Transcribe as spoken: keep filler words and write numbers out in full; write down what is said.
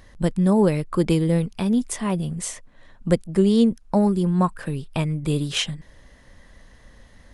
But nowhere could they learn any tidings, but glean only mockery and derision.